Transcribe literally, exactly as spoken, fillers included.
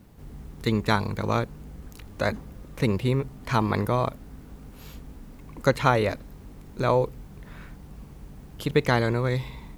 จริงจังแต่ว่าแต่สิ่งที่ทำมันก็ก็ใช่อ่ะแล้วคิดไปไกลแล้วนะเว้ย